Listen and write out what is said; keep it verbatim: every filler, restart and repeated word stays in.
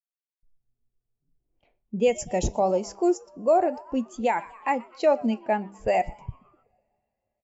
Детская школа искусств, город Пыть Ях. Отчетный концерт.